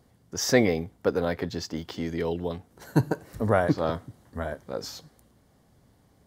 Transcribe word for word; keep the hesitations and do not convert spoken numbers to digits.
the singing, but then I could just E Q the old one. Right. So right. That's